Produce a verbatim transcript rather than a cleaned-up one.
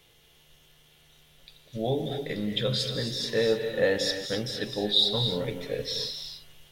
Wolf and Jocelyn served as principal songwriters.